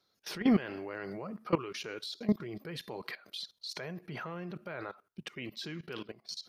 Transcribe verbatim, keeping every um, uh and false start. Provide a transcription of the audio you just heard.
Three men wearing white polo shirts and green baseball caps stand behind a banner between two buildings.